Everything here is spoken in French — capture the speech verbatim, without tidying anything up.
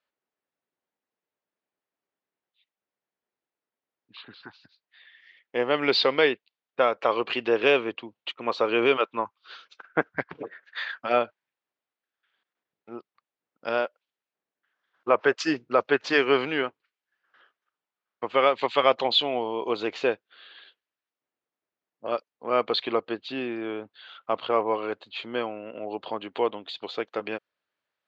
Et même le sommeil, tu as tu as repris des rêves et tout. Tu commences à rêver maintenant. Ouais, l ouais, l'appétit l'appétit est revenu, hein. Faut faire faut faire attention aux aux excès. Ouais, ouais, parce que l'appétit, heu, après avoir arrêté de fumer, on on reprend du poids, donc c'est pour ça que tu as bien